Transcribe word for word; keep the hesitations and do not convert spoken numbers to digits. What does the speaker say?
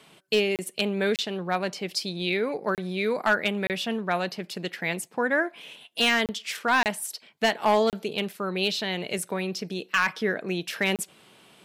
is in motion relative to you, or you are in motion relative to the transporter, and trust that all of the information is going to be accurately transported